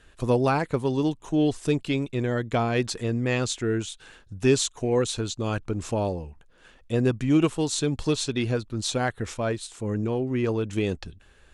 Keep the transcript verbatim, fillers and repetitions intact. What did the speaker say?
For the lack of a little cool thinking in our guides and masters, this course has not been followed, and the beautiful simplicity has been sacrificed for no real advantage.